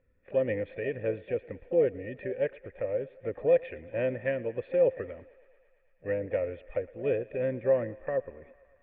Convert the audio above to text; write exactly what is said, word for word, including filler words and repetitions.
Fleming Estate has just employed me to expertise the collection and handle the sale for them. Rand got his pipe lit and drawing properly.